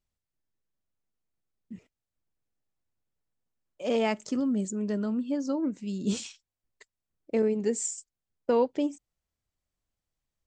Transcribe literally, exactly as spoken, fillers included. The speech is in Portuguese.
É aquilo mesmo, ainda não me resolvi. Eu ainda estou pensando.